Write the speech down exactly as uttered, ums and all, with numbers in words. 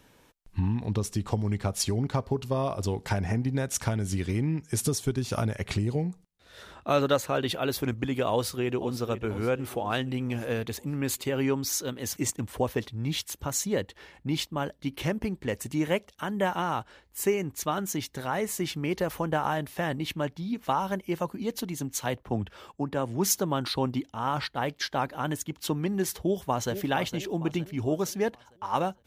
Hm, und dass die Kommunikation kaputt war, also kein Handynetz, keine Sirenen. Ist das für dich eine Erklärung? Also das halte ich alles für eine billige Ausrede unserer Behörden, vor allen Dingen äh, des Innenministeriums. Ähm, es ist im Vorfeld nichts passiert. Nicht mal die Campingplätze direkt an der A, zehn, zwanzig, dreißig Meter von der A entfernt, nicht mal die waren evakuiert zu diesem Zeitpunkt. Und da wusste man schon, die A steigt stark an. Es gibt zumindest Hochwasser. Vielleicht nicht unbedingt, wie hoch es wird, aber